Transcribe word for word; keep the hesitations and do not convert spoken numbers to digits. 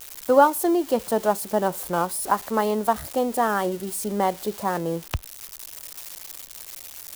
Fe welsom ni gito dros y penwythnos ac mae e'n fachgen da i fi sy'n medru canu.